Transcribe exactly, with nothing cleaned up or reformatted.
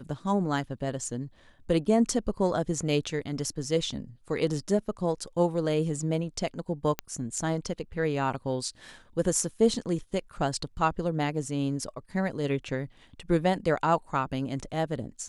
of the home life of Edison, but again typical of his nature and disposition, for it is difficult to overlay his many technical books and scientific periodicals with a sufficiently thick crust of popular magazines or current literature to prevent their outcropping into evidence.